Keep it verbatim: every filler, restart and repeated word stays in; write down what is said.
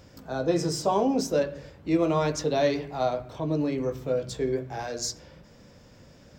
Uh, these are songs that you and I today uh, commonly refer to as